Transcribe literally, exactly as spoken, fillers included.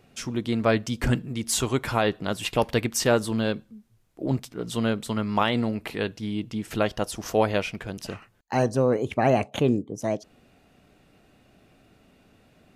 Schule gehen, weil die könnten die zurückhalten. Also ich glaube, da gibt es ja so eine und so eine so eine Meinung, die die vielleicht dazu vorherrschen könnte. Also ich war ja Kind, das heißt